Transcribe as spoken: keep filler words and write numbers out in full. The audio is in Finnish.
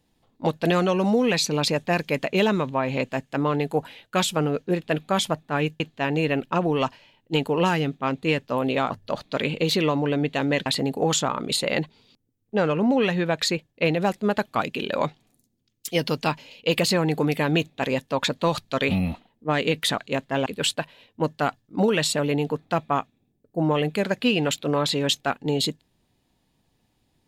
Mutta ne on ollut mulle sellaisia tärkeitä elämänvaiheita, että mä oon niin kuin kasvanut, yrittänyt kasvattaa itseään niiden avulla niin kuin laajempaan tietoon ja tohtori. Ei silloin mulle mitään merkitystä niin kuin osaamiseen. Ne on ollut mulle hyväksi, ei ne välttämättä kaikille ole. Ja tota, eikä se ole niin kuin mikään mittari, että onko sä tohtori mm. vai eksä ja tällä kiitystä. Mutta mulle se oli niin kuin tapa, kun mä olin kerta kiinnostunut asioista, niin sitten